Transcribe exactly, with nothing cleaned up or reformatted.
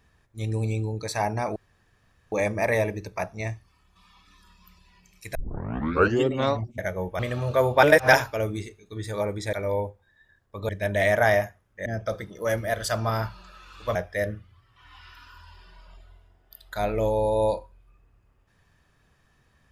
nyinggung-nyinggung ke sana, U M R ya lebih tepatnya. Kita regional daerah kabupaten, minimum kabupaten dah kalau bisa bisa kalau bisa kalau pemerintahan daerah ya. Ya topik U M R sama kabupaten. Kalau